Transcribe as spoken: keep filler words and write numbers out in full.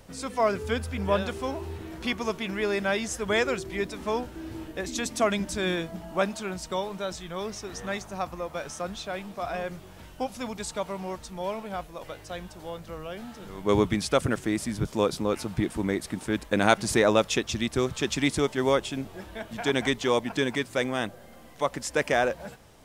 So far the food's been yeah. wonderful. People have been really nice. The weather's beautiful. It's just turning to winter in Scotland, as you know, so it's nice to have a little bit of sunshine. But um, hopefully we'll discover more tomorrow. We have a little bit of time to wander around. Well, we've been stuffing our faces with lots and lots of beautiful Mexican food. And I have to say, I love Chicharito. Chicharito, if you're watching, you're doing a good job. You're doing a good thing, man. Fucking stick at it.